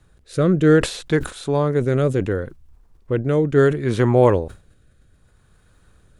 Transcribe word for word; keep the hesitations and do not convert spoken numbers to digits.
Some dirt sticks longer than other dirt, but no dirt is immortal.